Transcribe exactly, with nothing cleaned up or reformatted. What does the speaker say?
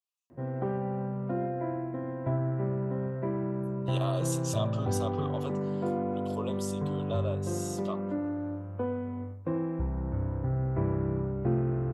C'est c'est un peu, c'est un peu. En fait, le problème, c'est que là, là, c'est, enfin,